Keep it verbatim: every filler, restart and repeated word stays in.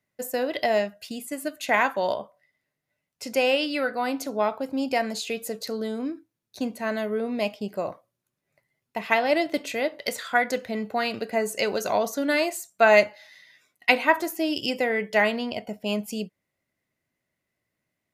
Episode of Pieces of Travel. Today you are going to walk with me down the streets of Tulum, Quintana Roo, Mexico. The highlight of the trip is hard to pinpoint because it was also nice, but I'd have to say either dining at the fancy